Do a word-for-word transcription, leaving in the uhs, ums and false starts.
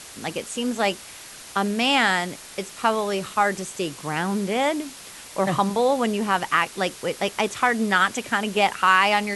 Like, it seems like a man, it's probably hard to stay grounded or humble when you have act like like it's hard not to kind of get high on your